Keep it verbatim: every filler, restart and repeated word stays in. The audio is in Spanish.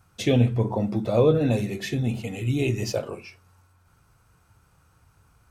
Aplicaciones por computadora en la Dirección de Ingeniería y Desarrollo.